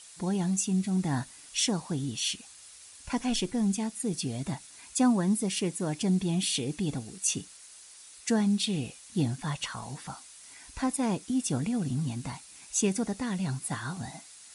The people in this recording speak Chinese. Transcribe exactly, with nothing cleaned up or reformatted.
博洋心中的社会意识。他开始更加自觉地将文字视作针砭时弊的武器。专制引发嘲讽，他在一九六零年代写作的大量杂文